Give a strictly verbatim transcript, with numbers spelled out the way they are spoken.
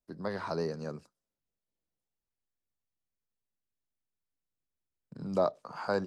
في دماغي حاليا، يلا. لا، حالي.